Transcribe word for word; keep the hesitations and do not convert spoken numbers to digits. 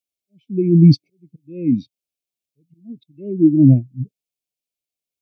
especially in these critical days. But you know, today we want to